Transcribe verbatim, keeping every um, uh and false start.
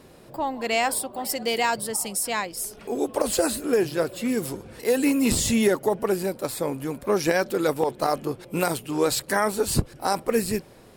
Congresso considerados essenciais? O processo legislativo, ele inicia com a apresentação de um projeto, ele é votado nas duas casas. A presidência